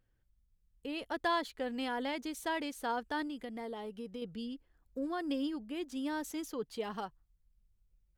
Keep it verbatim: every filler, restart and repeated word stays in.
एह् हताश करने आह्‌ला ऐ जे साढ़े सावधानी कन्नै लाए गेदे बीऽ उ'आं नेईं उग्गे जि'यां असें सोचेआ हा।